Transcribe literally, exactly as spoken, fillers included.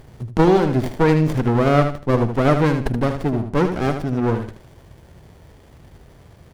The bull and his friends had arrived while the driver and conductor were both out in the road.